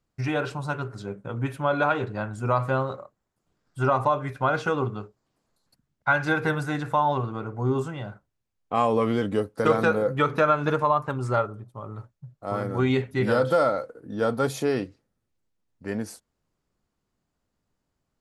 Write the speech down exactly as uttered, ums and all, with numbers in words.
Cüce yarışmasına katılacak. Yani büyük ihtimalle hayır. Yani zürafa, zürafa büyük ihtimalle şey olurdu. Pencere temizleyici falan olurdu böyle. Boyu uzun ya. Aa, olabilir, Gökte, gökdelende. gökdelenleri falan temizlerdi büyük ihtimalle. Boyu, boyu Aynen. yettiği Ya kadar. da ya da şey, deniz